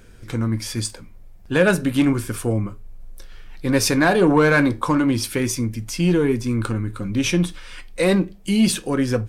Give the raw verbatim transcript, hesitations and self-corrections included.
economic system. Let us begin with the former. In a scenario where an economy is facing deteriorating economic conditions and is or is about